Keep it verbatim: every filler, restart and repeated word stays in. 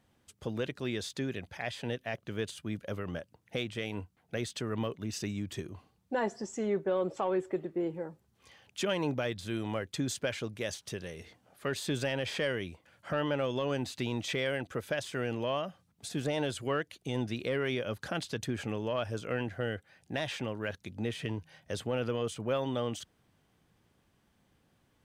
politically astute and passionate activists we've ever met. Hey, Jane, nice to remotely see you too. Nice to see you, Bill, and it's always good to be here. Joining by Zoom are two special guests today. First, Susanna Sherry, Herman O. Lowenstein Chair and Professor in Law. Susanna's work in the area of constitutional law has earned her national recognition as one of the most well-known